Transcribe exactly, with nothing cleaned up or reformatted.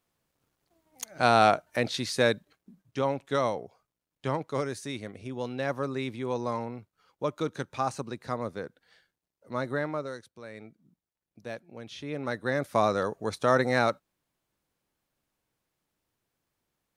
Uh, and she said, don't go. Don't go to see him. He will never leave you alone. What good could possibly come of it? My grandmother explained that when she and my grandfather were starting out